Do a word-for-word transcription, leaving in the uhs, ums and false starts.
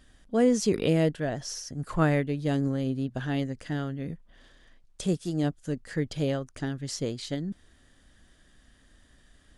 "What is your address?" inquired a young lady behind the counter, taking up the curtailed conversation.